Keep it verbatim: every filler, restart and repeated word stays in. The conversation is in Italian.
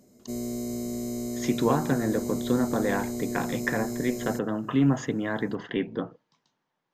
Situata nell'ecozona paleartica, è caratterizzata da un clima semiarido freddo.